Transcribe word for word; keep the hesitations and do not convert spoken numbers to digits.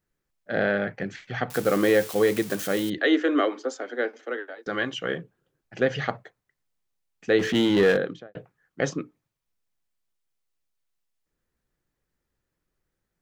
آآ كان في حبكة درامية قوية جدًا في أي أي فيلم أو مسلسل على فكرة تتفرّج عليه زمان شوية، هتلاقي في حبكة، هتلاقي في مش عارف باحس إن